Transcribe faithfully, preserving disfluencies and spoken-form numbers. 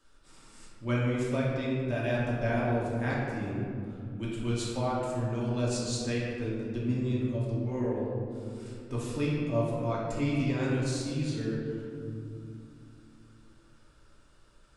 When reflecting that at the Battle of Actium, which was fought for no less a stake than the dominion of the world, the fleet of Octavianus Caesar